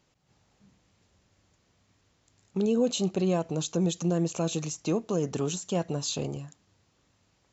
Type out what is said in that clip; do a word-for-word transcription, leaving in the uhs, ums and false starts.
мне очень приятно что между нами сложились теплые дружеские отношения